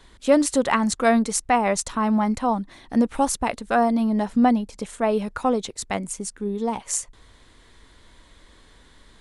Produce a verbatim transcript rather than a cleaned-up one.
She understood Anne's growing despair as time went on, and the prospect of earning enough money to defray her college expenses grew less.